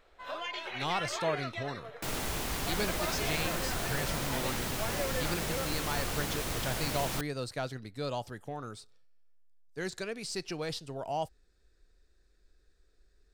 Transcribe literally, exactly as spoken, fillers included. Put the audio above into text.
not a starting corner. Even if it's James, transfer from Oregon, even if it's Nehemiah Pritchett, which I think all three of those guys are going to be good, all three corners, there's going to be situations where all